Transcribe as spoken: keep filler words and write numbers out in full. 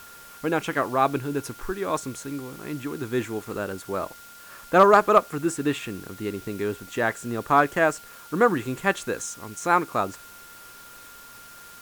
Right now, check out Robin Hood. That's a pretty awesome single, and I enjoyed the visual for that as well. That'll wrap it up for this edition of the Anything Goes with Jackson Neal podcast. Remember, you can catch this on SoundCloud,